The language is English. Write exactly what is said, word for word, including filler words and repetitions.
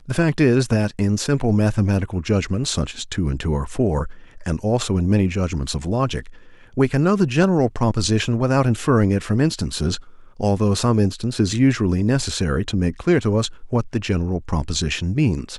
The fact is that in simple mathematical judgments, such as two and two are four, and also in many judgments of logic, we can know the general proposition without inferring it from instances, although some instance is usually necessary to make clear to us what the general proposition means.